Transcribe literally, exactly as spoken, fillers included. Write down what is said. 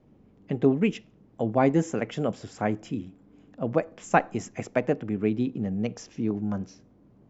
And to reach a wider selection of society, a website is expected to be ready in the next few months.